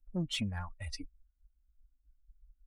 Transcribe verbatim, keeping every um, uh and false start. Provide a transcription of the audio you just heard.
Won't you now, Etty?